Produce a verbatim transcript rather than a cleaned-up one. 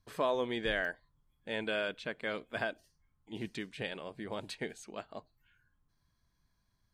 follow me there. And uh, check out that YouTube channel if you want to as well.